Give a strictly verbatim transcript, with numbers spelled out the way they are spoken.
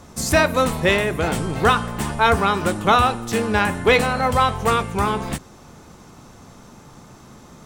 Seventh Heaven, rock around the clock tonight. We're gonna rock, rock, rock.